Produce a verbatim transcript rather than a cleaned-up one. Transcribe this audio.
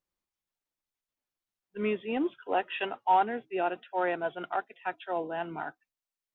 The museum's collection honors the auditorium as an architectural landmark.